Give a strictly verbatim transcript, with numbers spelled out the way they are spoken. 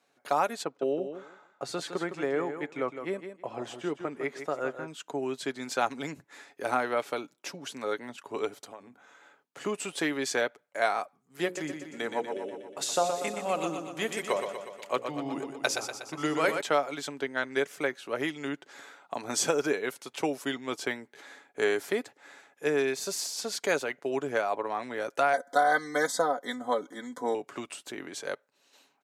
gratis at bruge, og så skal du ikke lave et login og holde styr på en ekstra adgangskode til din samling. Jeg har i hvert fald tusind adgangskoder efterhånden. Pluto T V's app er virkelig nem at bruge, og så er indholdet virkelig godt. Og du, altså, du løber ikke tør, ligesom dengang Netflix var helt nyt, og man sad der efter to film og tænkte, øh, fedt, øh, så, så skal jeg så ikke bruge det her abonnement mere. Der er, der er masser af indhold inde på Pluto T V's app.